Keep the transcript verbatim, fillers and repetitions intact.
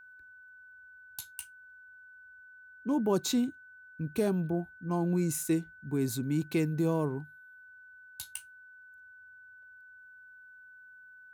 N'ụbọchị nke mbụ n'ọnwa ise bụ ezumike ndị ọrụ.